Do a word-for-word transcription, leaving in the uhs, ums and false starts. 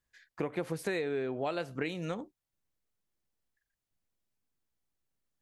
Creo que fue este eh, Wallace Brain, ¿no?